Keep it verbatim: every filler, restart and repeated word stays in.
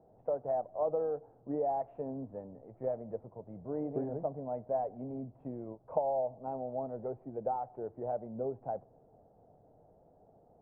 start to have other reactions, and if you're having difficulty breathing, breathing or something like that, you need to call nine one one or go see the doctor if you're having those type of